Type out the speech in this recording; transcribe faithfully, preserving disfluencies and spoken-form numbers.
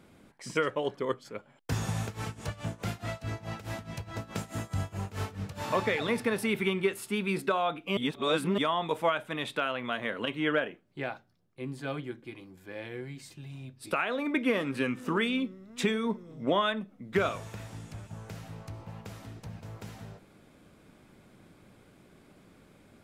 Because their whole torso. Okay, Link's gonna see if he can get Stevie's dog in. Yawn before I finish styling my hair. Link, are you ready? Yeah. Enzo, you're getting very sleepy. Styling begins in three, two, one, go.